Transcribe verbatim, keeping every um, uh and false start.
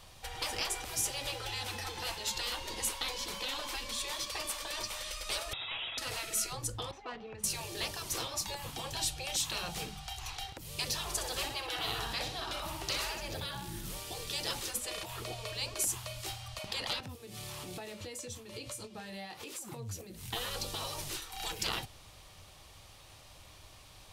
Als erstes müsst ihr die reguläre Kampagne starten. Ist eigentlich egal, auf welchen Schwierigkeitsgrad. In der Missionsauswahl die Mission Black Ops auswählen und das Spiel starten. Ihr taucht dann direkt in meiner Rechner auf, der hier dran und geht auf das Symbol oben links. Geht einfach mit, bei der PlayStation mit X und bei der Xbox mit A drauf und dann